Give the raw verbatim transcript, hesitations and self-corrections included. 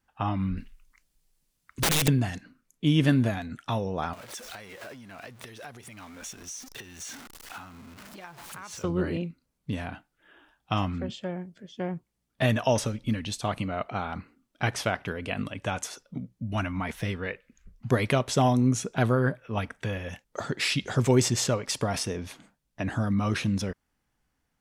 Um, but even then, even then, I'll allow it. I, uh, you know, I, there's everything on this is is. Um, yeah, absolutely. So yeah, um, for sure, for sure. And also, you know, just talking about um, X Factor again, like that's one of my favorite breakup songs ever. Like the her she her voice is so expressive, and her emotions are